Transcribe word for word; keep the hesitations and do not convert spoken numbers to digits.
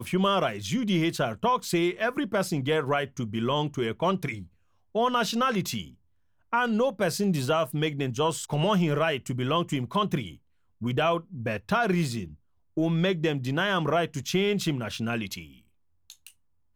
of Human Rights U D H R tok say every person get right to belong to a country or nationality, and no person deserve make dem just comot him right to belong to him country without better reason or make them deny him right to change him nationality.